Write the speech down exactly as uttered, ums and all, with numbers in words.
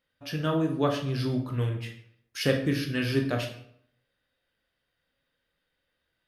zaczynały właśnie żółknąć przepyszne żyta.